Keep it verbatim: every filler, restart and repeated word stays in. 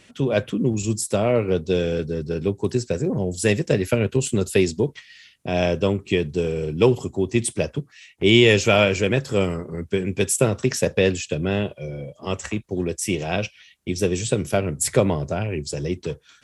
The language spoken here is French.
À tous nos auditeurs de, de, de l'autre côté du plateau, on vous invite à aller faire un tour sur notre Facebook, euh, donc de l'autre côté du plateau. Et euh, je, vais, je vais mettre un, un, une petite entrée qui s'appelle justement euh, « Entrée pour le tirage ». Et vous avez juste à me faire un petit commentaire et vous allez être